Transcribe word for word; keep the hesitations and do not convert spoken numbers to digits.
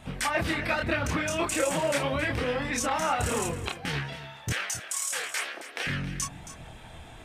Mas fica tranquilo que eu vou no improvisado.